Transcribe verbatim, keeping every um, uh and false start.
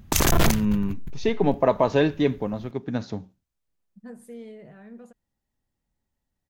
Mm, pues sí, como para pasar el tiempo, no sé qué opinas tú. Sí, a mí me pasa.